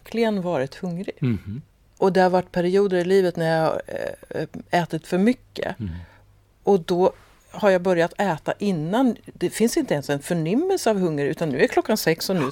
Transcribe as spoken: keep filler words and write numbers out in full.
verkligen varit hungrig. Mm. Och det har varit perioder i livet när jag har ätit för mycket. Mm. Och då har jag börjat äta innan. Det finns inte ens en förnimmelse av hunger, utan nu är klockan sex och nu